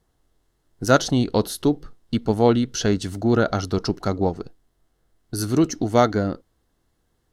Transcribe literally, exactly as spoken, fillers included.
Zacznij od stóp i powoli przejdź w górę aż do czubka głowy. Zwróć uwagę